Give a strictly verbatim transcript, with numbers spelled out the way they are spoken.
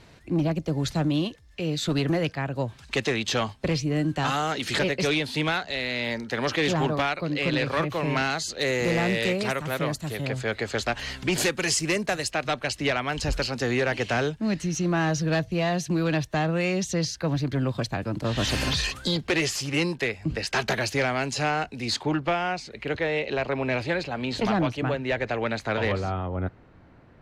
Mira que te gusta a mí eh, subirme de cargo. ¿Qué te he dicho? Presidenta. Ah, y fíjate eh, que es... hoy encima eh, tenemos que disculpar claro, con, el con error el con más... Eh, delante, claro, claro, feo, qué, feo. qué feo, qué feo está. Vicepresidenta de Startup Castilla-La Mancha, Esther Sánchez Villora, ¿qué tal? Muchísimas gracias, muy buenas tardes. Es como siempre un lujo estar con todos vosotros. Y presidente de Startup Castilla-La Mancha, disculpas, creo que la remuneración es la misma. Es la Joaquín, misma. Buen día, ¿qué tal? Buenas tardes. Hola, buenas